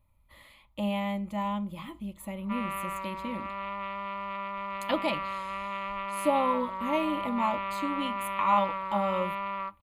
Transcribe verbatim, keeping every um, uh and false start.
And um, yeah, the exciting news, so stay tuned. Okay, so I am about two weeks out of